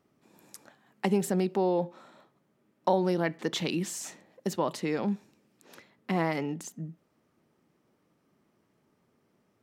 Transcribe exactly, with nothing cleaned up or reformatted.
I think some people only like the chase as well too. And